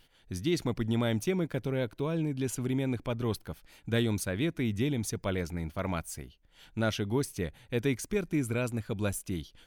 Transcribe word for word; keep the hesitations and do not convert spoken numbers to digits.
Здесь мы поднимаем темы, которые актуальны для современных подростков, даем советы и делимся полезной информацией. Наши гости — это эксперты из разных областей,